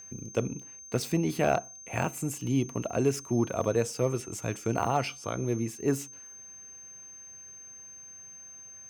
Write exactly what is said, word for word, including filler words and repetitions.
Das finde ich ja herzenslieb und alles gut, aber der Service ist halt für 'n Arsch, sagen wir, wie es ist.